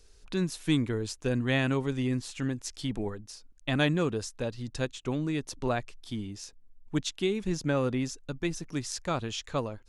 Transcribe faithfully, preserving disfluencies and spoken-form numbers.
Captain's fingers then ran over the instrument's keyboards, and I noticed that he touched only its black keys, which gave his melodies a basically Scottish color.